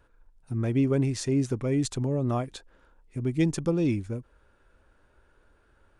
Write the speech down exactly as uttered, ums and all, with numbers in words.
and maybe when he sees the blaze tomorrow night, he'll begin to believe that